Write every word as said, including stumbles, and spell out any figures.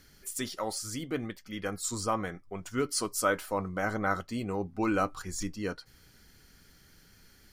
setzt sich aus sieben Mitgliedern zusammen und wird zurzeit von Bernardino Bulla präsidiert.